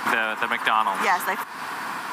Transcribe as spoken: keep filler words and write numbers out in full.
The, the McDonald's. Yes, I